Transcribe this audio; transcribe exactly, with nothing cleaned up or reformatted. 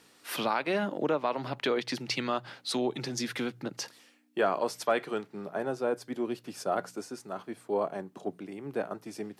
Frage oder warum habt ihr euch diesem Thema so intensiv gewidmet? Ja, aus zwei Gründen. Einerseits, wie du richtig sagst, es ist nach wie vor ein Problem. Der Antisemitismus